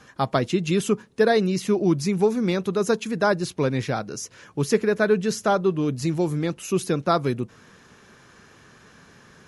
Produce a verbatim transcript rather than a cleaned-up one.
A partir disso, terá início o desenvolvimento das atividades planejadas. O secretário de Estado do Desenvolvimento Sustentável e do